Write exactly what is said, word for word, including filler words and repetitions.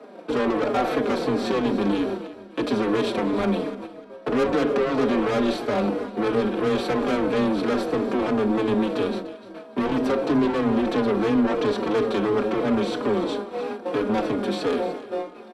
All Africa sincerely believe it is a waste of money. When they are told that in Rajasthan, where it rains sometimes rains less than two hundred millimeters, nearly thirty million liters of rainwater is collected over two hundred schools, they have nothing to say.